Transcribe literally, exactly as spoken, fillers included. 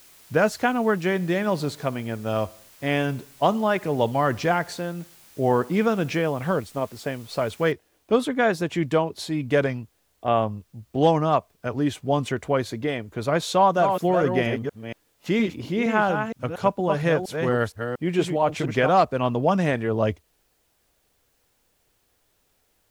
That's kind of where Jayden Daniels is coming in, though. And unlike a Lamar Jackson or even a Jalen Hurts, not the same size weight, those are guys that you don't see getting um, blown up at least once or twice a game. Because I saw that oh, Florida game. He, he had a couple of hits where you just watch him get up, and on the one hand, you're like,